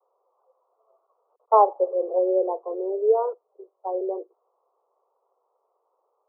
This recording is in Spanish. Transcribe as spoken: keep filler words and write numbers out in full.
Partes del Rey de la Comedia y Silent